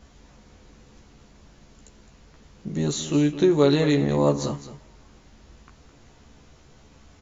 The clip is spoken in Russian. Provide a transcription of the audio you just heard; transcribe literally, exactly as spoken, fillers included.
без суеты валерий меладзе.